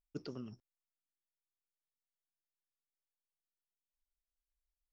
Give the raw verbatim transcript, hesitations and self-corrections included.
গুরুত্বপূর্ণ।